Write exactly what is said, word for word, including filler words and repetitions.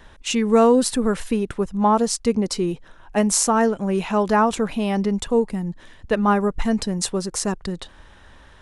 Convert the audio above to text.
She rose to her feet with modest dignity and silently held out her hand in token that my repentance was accepted.